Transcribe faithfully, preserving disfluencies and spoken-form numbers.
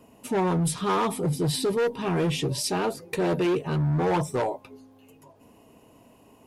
It forms half of the civil parish of South Kirby and Moorthorpe.